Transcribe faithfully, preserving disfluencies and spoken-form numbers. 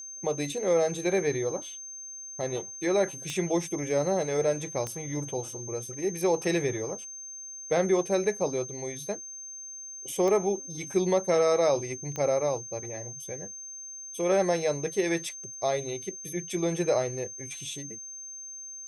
yapmadığı için öğrencilere veriyorlar. Hani diyorlar ki kışın boş duracağına hani öğrenci kalsın, yurt olsun burası diye. Bize oteli veriyorlar. Ben bir otelde kalıyordum o yüzden. Sonra bu yıkılma kararı aldı. Yıkım kararı aldılar yani bu sene. Sonra hemen yanındaki eve çıktık aynı ekip. Biz üç yıl önce de aynı üç kişiydik.